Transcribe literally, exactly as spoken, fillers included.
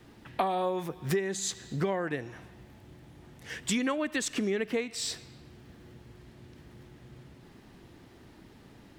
of this garden. Do you know what this communicates?